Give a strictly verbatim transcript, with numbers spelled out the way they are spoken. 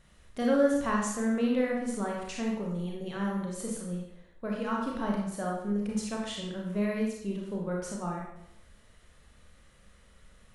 Daedalus passed the remainder of his life tranquilly in the island of Sicily, where he occupied himself in the construction of various beautiful works of art.